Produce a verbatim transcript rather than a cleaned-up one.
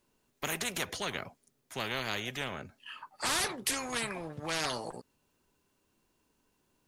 But I did get Pluggo. Pluggo, how you doing? I'm doing well.